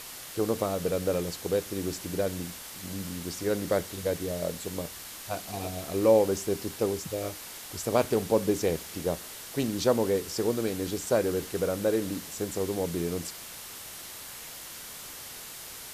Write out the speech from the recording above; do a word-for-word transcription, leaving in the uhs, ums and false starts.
che uno fa per andare alla scoperta di questi grandi, di questi grandi parchi legati a, insomma, a- a- all'ovest e tutta questa, questa parte un po' desertica. Quindi diciamo che secondo me è necessario perché per andare lì senza automobile non si